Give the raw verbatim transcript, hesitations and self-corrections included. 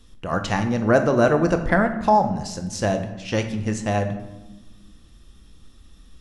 D'Artagnan read the letter with apparent calmness and said, shaking his head,